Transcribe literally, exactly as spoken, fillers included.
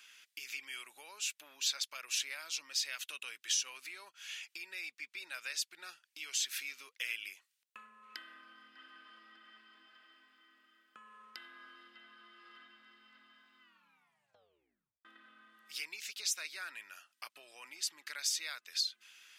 Η δημιουργός που σας παρουσιάζομαι σε αυτό το επεισόδιο είναι η Πιπίνα Δέσποινα Ιωσηφίδου Έλλη. Γεννήθηκε στα Γιάννενα από γονείς Μικρασιάτες.